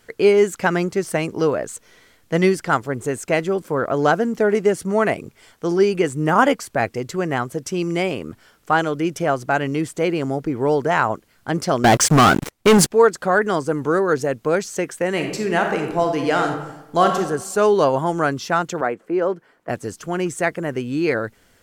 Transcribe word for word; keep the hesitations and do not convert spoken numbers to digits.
is coming to Saint Louis. The news conference is scheduled for eleven thirty this morning. The league is not expected to announce a team name. Final details about a new stadium won't be rolled out until next month. In sports, Cardinals and Brewers at Busch, sixth inning, two nothing. Paul DeJong launches a solo home run shot to right field. That's his twenty-second of the year.